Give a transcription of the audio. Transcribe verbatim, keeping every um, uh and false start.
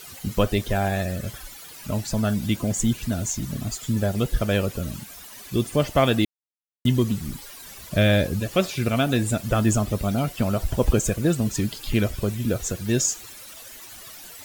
hypothécaires, donc ils sont dans les conseillers financiers, dans cet univers-là de travailleurs autonomes. D'autres fois, je parle des immobiliers. Euh, des fois, je suis vraiment des, dans des entrepreneurs qui ont leur propre service, donc c'est eux qui créent leurs produits, leurs services,